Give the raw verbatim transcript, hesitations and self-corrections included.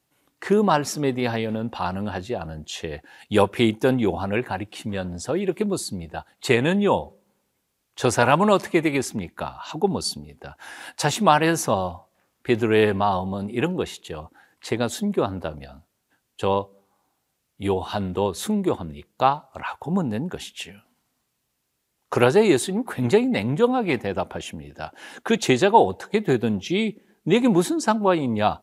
그 말씀에 대하여는 반응하지 않은 채 옆에 있던 요한을 가리키면서 이렇게 묻습니다. 쟤는요? 저 사람은 어떻게 되겠습니까? 하고 묻습니다. 다시 말해서 베드로의 마음은 이런 것이죠. 제가 순교한다면 저 요한도 순교합니까? 라고 묻는 것이죠. 그러자 예수님 굉장히 냉정하게 대답하십니다. 그 제자가 어떻게 되든지 내게 무슨 상관이 있냐?